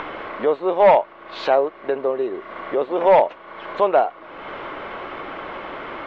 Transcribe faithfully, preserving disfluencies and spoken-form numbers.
有时候小电动力，有时候重的